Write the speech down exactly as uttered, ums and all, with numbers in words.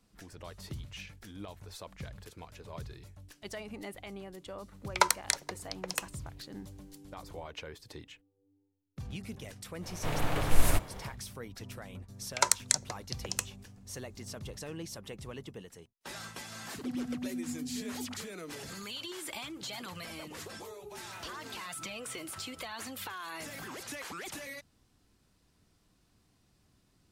that I teach love the subject as much as I do. I don't think there's any other job where you get the same satisfaction. That's why I chose to teach. You could get twenty-six thousand pounds tax-free to train. Search, apply to teach. Selected subjects only, subject to eligibility. Ladies and gentlemen. Ladies and gentlemen. Podcasting since two thousand five.